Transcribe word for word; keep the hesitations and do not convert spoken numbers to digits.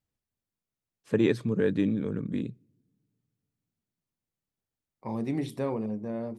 فريق اسمه الرياضيين الأولمبيين. هو دي مش دولة، ده